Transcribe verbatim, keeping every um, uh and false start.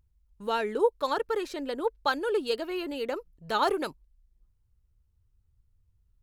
వాళ్ళు కార్పొరేషన్లను పన్నులు ఎగవేయనీయడం దారుణం.